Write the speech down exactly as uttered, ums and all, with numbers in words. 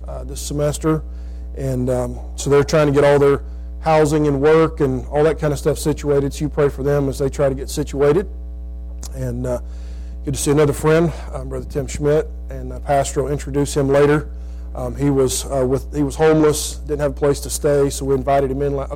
uh, this semester. And um, so they're trying to get all their housing and work and all that kind of stuff situated. So you pray for them as they try to get situated. And uh, good to see another friend, um, Brother Tim Schmidt, and uh, Pastor will introduce him later. Um, he was uh, with he was homeless, didn't have a place to stay, so we invited him in